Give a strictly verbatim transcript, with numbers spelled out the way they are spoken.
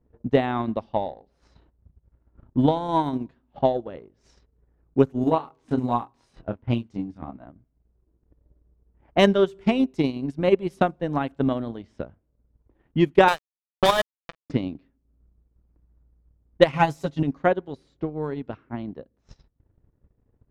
down the halls. Long hallways with lots and lots of paintings on them. And those paintings may be something like the Mona Lisa. You've got one painting that has such an incredible story behind it.